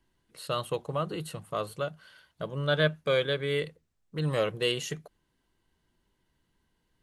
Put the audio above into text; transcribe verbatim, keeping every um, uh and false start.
Lisans okumadığı için fazla. Ya bunlar hep böyle bir bilmiyorum değişik